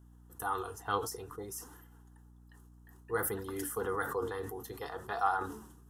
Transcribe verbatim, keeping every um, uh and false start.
downloads helps increase revenue for the record label to get a better um,